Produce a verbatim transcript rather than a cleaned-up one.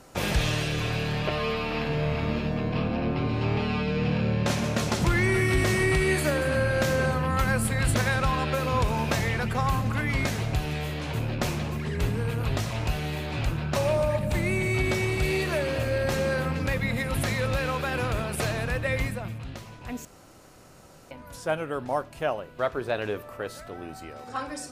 Senator Mark Kelly. Representative Chris Deluzio. Congress